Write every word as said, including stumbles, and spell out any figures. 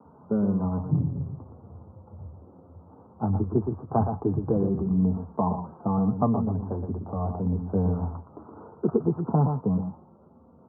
Very nice. And because its past is buried in this box, I'm, I'm not going to take it apart any further. Look at this casting.